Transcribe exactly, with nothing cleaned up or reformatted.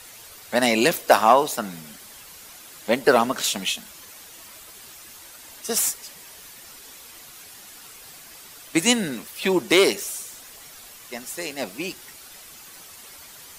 when I left the house and went to Ramakrishna Mission, just within few days, you can say in a week,